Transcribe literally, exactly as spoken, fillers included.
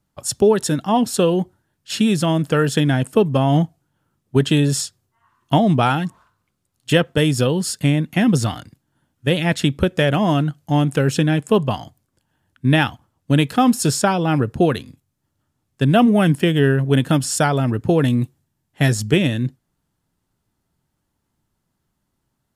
Sports. And also, she is on Thursday Night Football, which is owned by Jeff Bezos and Amazon. They actually put that on on Thursday Night Football. Now, when it comes to sideline reporting, the number one figure when it comes to sideline reporting has been